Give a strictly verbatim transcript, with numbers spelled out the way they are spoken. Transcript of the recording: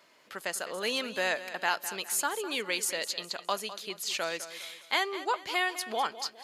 Professor Liam Burke about some exciting new research into Aussie kids shows and what parents want